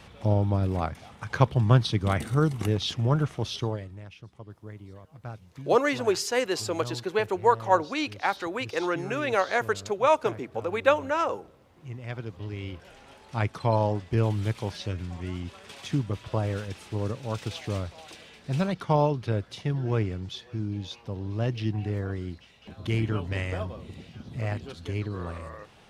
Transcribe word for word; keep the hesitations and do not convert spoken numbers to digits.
all my life. A couple months ago, I heard this wonderful story on National Public Radio about... One reason we say this so much is because we have to work hard week after week in renewing our efforts to welcome people that we don't know. Inevitably, I called Bill Mickelson, the tuba player at Florida Orchestra, and then I called uh, Tim Williams, who's the legendary Gator Man at Gatorland.